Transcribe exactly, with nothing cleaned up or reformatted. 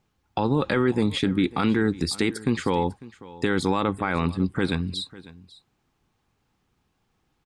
Although everything should be under the state's control, there is a lot of violence in prisons.